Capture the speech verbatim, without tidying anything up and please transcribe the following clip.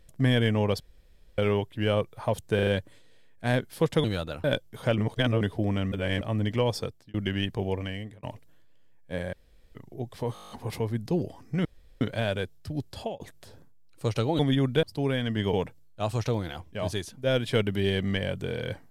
med i några spelare och vi har haft eh, första gången vi hade eh, självmordsjärna ammunitionen med den anden i glaset gjorde vi på vår egen kanal. Eh, och vad, vad sa vi då? Nu, nu är det totalt. Första gången vi gjorde Stora Enebygård. Ja, första gången ja. ja. Precis. Där körde vi med